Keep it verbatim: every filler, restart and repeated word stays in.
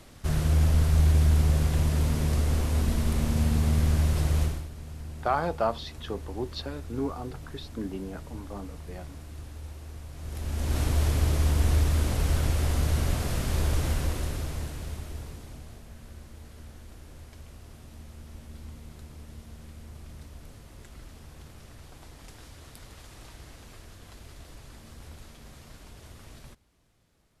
Daher darf sie zur Brutzeit nur an der Küstenlinie umwandert werden.